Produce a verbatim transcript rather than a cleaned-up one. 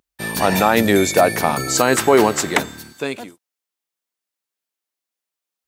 on nine news dot com. Science Boy, once again, thank you.